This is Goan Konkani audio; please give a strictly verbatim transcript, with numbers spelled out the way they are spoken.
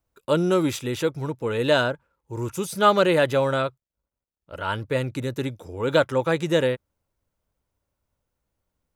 अन्न विश्लेशक म्हूण पळयल्यार रूचूच ना मरे ह्या जेवणाक. रांदप्यान कितें तरी घोळ घातलो काय कितें रे?